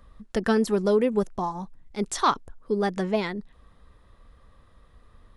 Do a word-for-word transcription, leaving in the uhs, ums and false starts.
The guns were loaded with ball, and Top, who led the van,